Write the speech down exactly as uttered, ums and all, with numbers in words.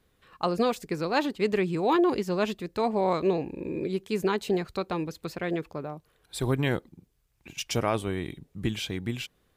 Але, знову ж таки, залежить від регіону і залежить від того, ну, які значення хто там безпосередньо вкладав. Сьогодні щоразу і більше і більше